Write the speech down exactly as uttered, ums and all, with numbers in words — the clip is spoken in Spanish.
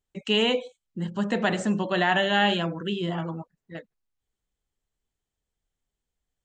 que después te parece un poco larga y aburrida, como que